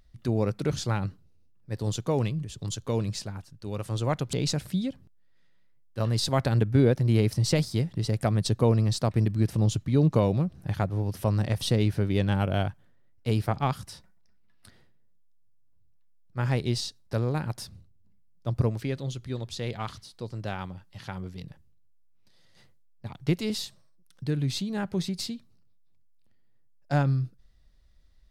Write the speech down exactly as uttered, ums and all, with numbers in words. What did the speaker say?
toren terugslaan met onze koning. Dus onze koning slaat de toren van zwart op Caesar vier. Dan is zwart aan de beurt en die heeft een setje. Dus hij kan met zijn koning een stap in de buurt van onze pion komen. Hij gaat bijvoorbeeld van F zeven weer naar uh, Eva acht. Maar hij is te laat. Dan promoveert onze pion op C acht tot een dame en gaan we winnen. Nou, dit is de Lucina-positie. Um,